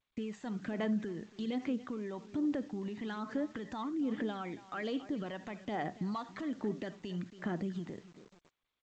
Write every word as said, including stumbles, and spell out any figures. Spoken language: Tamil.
தேசம் கடந்து இலங்கைக்குள் ஒப்பந்த கூலிகளாக பிரித்தானியர்களால் அழைத்து வரப்பட்ட மக்கள் கூட்டத்தின் கதை இது.